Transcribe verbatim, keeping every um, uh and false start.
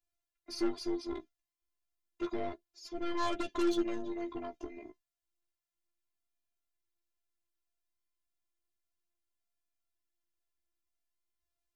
そうそうそう。だから、それは理解じゃないんじゃないかなと思う。